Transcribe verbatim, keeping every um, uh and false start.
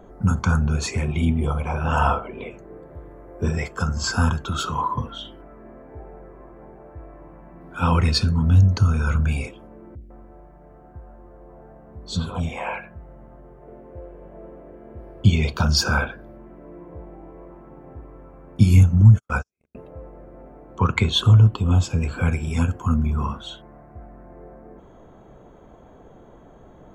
notando ese alivio agradable de descansar tus ojos. Ahora es el momento de dormir, soñar y descansar. Y es muy fácil, porque solo te vas a dejar guiar por mi voz.